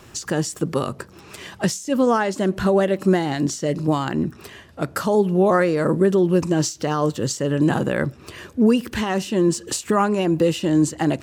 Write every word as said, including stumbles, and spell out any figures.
discussed the book. A civilized and poetic man, said one. A cold warrior riddled with nostalgia, said another. Weak passions, strong ambitions, and a